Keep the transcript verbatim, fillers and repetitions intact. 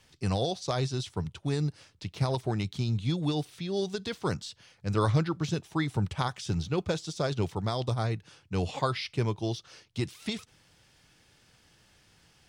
in all sizes from twin to California King. You will feel the difference. And they're one hundred percent free from toxins, no pesticides, no formaldehyde, no harsh chemicals. Get fifty